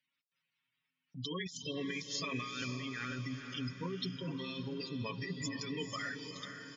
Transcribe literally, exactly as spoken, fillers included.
Dois homens falaram em árabe enquanto tomavam uma bebida no bar.